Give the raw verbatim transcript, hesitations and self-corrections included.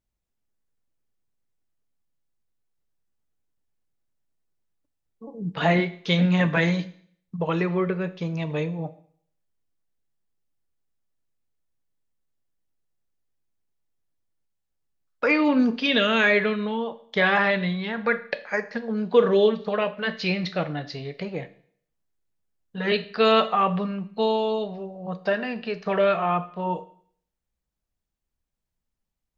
भाई किंग है भाई। बॉलीवुड का किंग है भाई वो। भाई उनकी ना आई डोंट नो क्या है नहीं है, बट आई थिंक उनको रोल थोड़ा अपना चेंज करना चाहिए, ठीक है। लाइक अब उनको वो होता है ना कि थोड़ा आप